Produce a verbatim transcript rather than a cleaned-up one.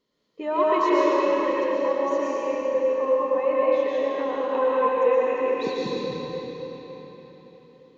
The official identity policy gave the corporation uh, other directives.